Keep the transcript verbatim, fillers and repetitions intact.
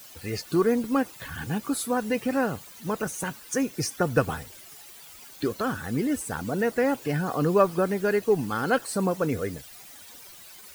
रेस्टुरेन्टमा खानाको स्वाद देखेर म त साँच्चै स्तब्ध भएँ। त्यो त हामीले सामान्यतया त्यहाँ अनुभव गर्ने गरेको मानकसम्म पनि होइन।